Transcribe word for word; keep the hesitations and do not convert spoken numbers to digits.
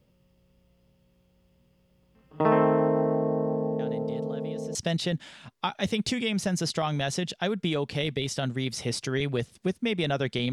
And did levy a suspension. I think two games sends a strong message. I would be okay based on Reeves' history with with maybe another game